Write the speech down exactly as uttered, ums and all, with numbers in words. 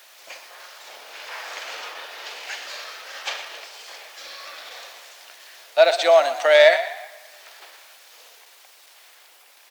Let us join in prayer.